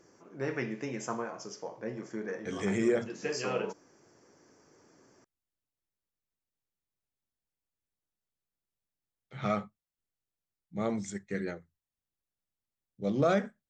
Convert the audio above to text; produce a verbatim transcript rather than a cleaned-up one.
then when you think it's someone else's fault, then you feel that you know, I don't have to be so ها ما متذكر يعني والله